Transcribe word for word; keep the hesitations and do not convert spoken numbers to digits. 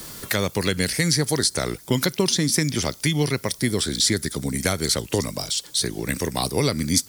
por la emergencia forestal, con catorce incendios activos repartidos en siete comunidades autónomas, según ha informado la ministra